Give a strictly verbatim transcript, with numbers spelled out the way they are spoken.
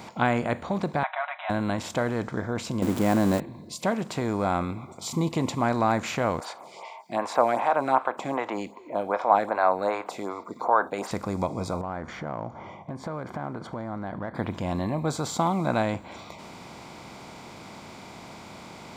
I, I pulled it back out again and I started rehearsing it again, and it started to um, sneak into my live shows. And so I had an opportunity uh, with Live in L A to record basically what was a live show. And so it found its way on that record again. And it was a song that I